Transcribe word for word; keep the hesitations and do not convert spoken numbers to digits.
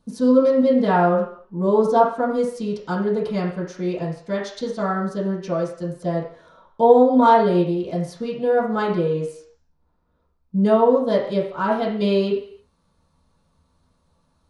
Suleiman bin Daud rose up from his seat under the camphor tree and stretched his arms and rejoiced and said, O my lady and sweetener of my days, know that if I had made